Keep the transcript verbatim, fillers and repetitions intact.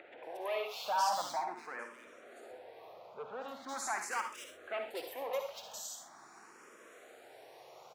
down a bottom trail. The thirty suicide duck comes with two hooks